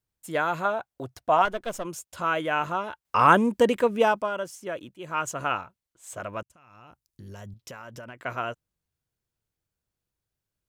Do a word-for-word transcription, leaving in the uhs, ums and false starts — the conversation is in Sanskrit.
अस्याः उत्पादकसंस्थायाः आन्तरिकव्यापारस्य इतिहासः सर्वथा लज्जाजनकः।